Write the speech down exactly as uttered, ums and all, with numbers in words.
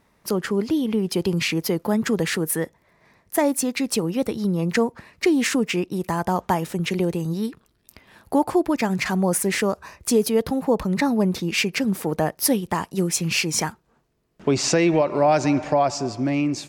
做出利率决定时最关注的数字。在截至九月的一年中，这一数值已达到 百分之六点一。国库部长查莫斯说，解决通货膨胀问题是政府的最大优先事项。We see what rising prices means